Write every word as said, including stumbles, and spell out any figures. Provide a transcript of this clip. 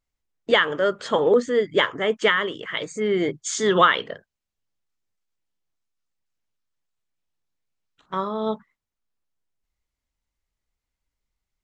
养的宠物是养在家里还是室外的？哦